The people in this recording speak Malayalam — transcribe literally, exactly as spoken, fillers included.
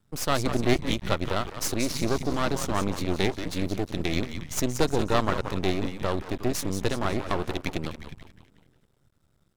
സാഹിബിന്റെ ഈ കവിത ശ്രീ ശിവകുമാര സ്വാമിജിയുടെ ജീവിതത്തിന്റെയും സിദ്ധഗംഗാ മഠത്തിന്റെയും ദൗത്യത്തെ സുന്ദരമായി അവതരിപ്പിക്കുന്നു.